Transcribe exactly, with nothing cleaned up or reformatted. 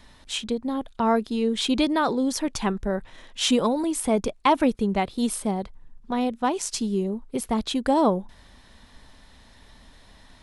She did not argue, she did not lose her temper. She only said to everything that he said, "My advice to you is that you go."